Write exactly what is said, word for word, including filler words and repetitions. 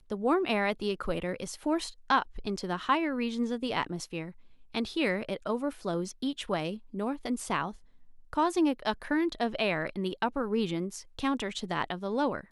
The warm air at the equator is forced up into the higher regions of the atmosphere, and here it overflows each way, north and south, causing a, a current of air in the upper regions counter to that of the lower.